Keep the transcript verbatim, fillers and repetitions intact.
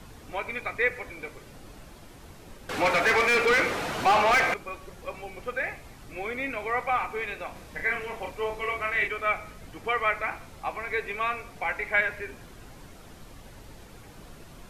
মই কিন্তু তাতে প্ৰতিনিধিত্ব কৰিম মই তাতে প্ৰতিনিধিত্ব কৰিম বা মই মুঠতে মোহিনী নগৰৰ পৰা আঁতৰি নাযাওঁ সেইকাৰণে মোৰ শত্ৰুসকলৰ কাৰণে এইটো এটা দুখৰ বাৰ্তা আপোনালোকে যিমান পাৰ্টি খাই আছিল